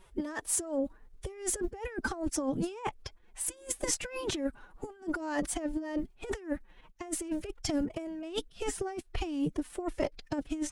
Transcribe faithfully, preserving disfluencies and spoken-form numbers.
Not so. There is a better counsel yet. Seize the stranger whom the gods have led hither as a victim, and make his life pay the forfeit of his